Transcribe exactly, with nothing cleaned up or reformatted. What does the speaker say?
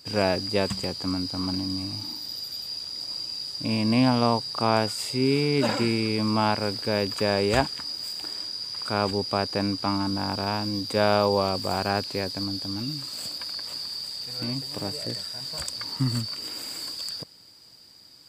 derajat ya teman-teman. Ini ini lokasi di Marga Jaya, Kabupaten Pangandaran, Jawa Barat ya teman-teman. Ini proses